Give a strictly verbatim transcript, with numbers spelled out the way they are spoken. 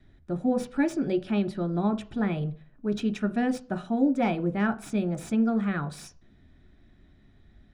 The horse presently came to a large plain, which he traversed the whole day without seeing a single house.